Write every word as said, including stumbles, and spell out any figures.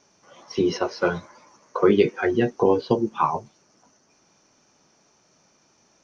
事實上佢亦係一個蘇跑